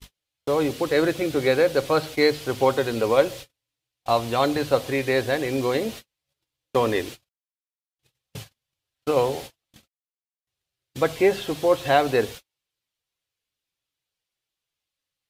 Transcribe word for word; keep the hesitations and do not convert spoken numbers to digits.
So you put everything together, the first case reported in the world of jaundice of three days and ingoing stone ill. So, but case reports have their